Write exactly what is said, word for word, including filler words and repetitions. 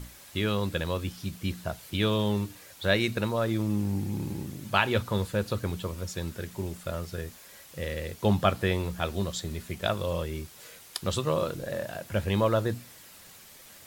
tenemos digitización. O sea, ahí tenemos ahí un, varios conceptos que muchas veces se entrecruzan, se eh, comparten algunos significados y nosotros eh, preferimos hablar de